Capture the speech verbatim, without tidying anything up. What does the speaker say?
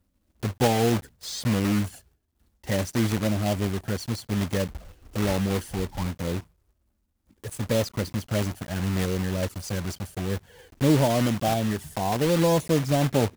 the bald, smooth testes you're going to have over Christmas when you get a Lawnmower four point oh. It's the best Christmas present for any male in your life. I've said this before. No harm in buying your father-in-law, for example,